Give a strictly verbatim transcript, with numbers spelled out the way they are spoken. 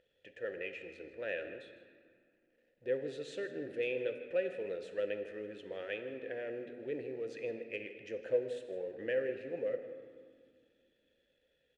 determinations and plans, there was a certain vein of playfulness running through his mind, and when he was in a jocose or merry humor,